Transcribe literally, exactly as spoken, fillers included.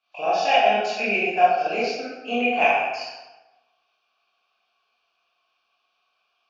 Klasse en wat spylje de kapitalisten yn de kaart?